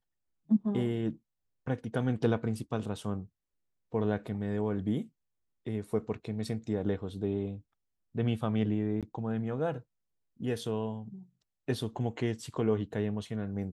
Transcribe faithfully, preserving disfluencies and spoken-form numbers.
Ujú. Eh, Prácticamente la principal razón por la que me devolví eh, fue porque me sentía lejos de, de mi familia y de, como de mi hogar. Y eso, eso como que psicológica y emocionalmente